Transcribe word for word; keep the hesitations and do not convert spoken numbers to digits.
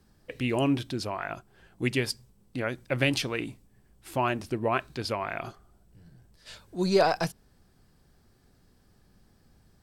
beyond desire. We just, you know, eventually find the right desire. Well, yeah, I th-